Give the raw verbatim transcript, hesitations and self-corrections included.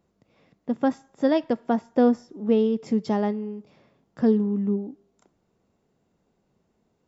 the fast select the fastest way to Jalan Kelulut